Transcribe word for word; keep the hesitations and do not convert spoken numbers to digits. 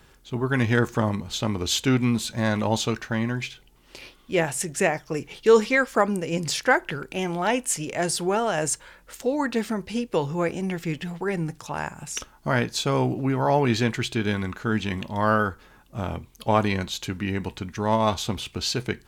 So we're going to hear from some of the students and also trainers. Yes, exactly. You'll hear from the instructor, Ann Lightsey, as well as four different people who I interviewed who were in the class. All right, so we were always interested in encouraging our uh, audience to be able to draw some specific